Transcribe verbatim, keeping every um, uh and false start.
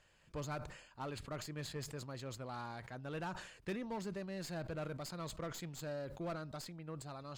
posat a les pròximes festes majors de la Candelera. Tenim molts de temes per a repassar en els pròxims quaranta-cinc minuts a la nostra